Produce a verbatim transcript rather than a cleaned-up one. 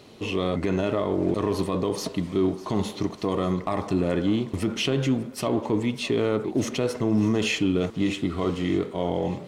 że generał Rozwadowski był konstruktorem artylerii. Wyprzedził całkowicie ówczesną myśl, jeśli chodzi o